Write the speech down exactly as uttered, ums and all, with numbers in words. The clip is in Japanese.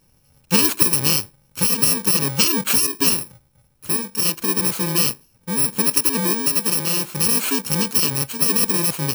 話したらね、体の中から全プンプンプンプン溢れ出ますんで、もうこの方の病院なのからね、素晴らしいためから間違いないと思いますんで、